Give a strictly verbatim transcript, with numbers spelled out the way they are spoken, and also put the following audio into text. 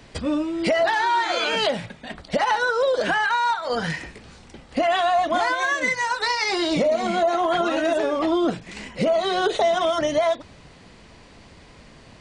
Hey, oh, hey, want it up, hey, hey, want it up, hey, want it up.